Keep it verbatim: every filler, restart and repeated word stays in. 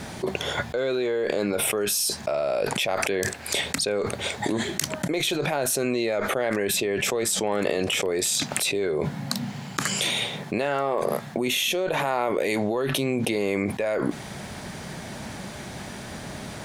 earlier in the first uh, chapter. So make sure to pass in the uh, parameters here, choice one and choice two. Now we should have a working game that